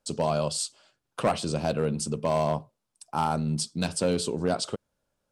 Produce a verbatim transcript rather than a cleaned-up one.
Ceballos crashes a header into the bar, and Neto sort of reacts quickly.